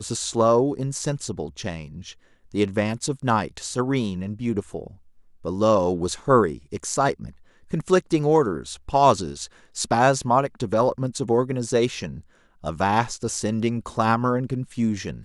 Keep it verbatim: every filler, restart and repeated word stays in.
was a slow, insensible change, the advance of night, serene and beautiful. Below was hurry, excitement, conflicting orders, pauses, spasmodic developments of organization, a vast ascending clamor and confusion.